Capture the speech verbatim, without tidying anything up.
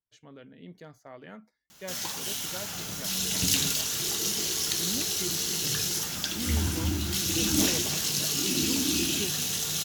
çalışmalarına imkan sağlayan gerçekten de güzel çekim yapıyor. Günlük gelişimi bir milyon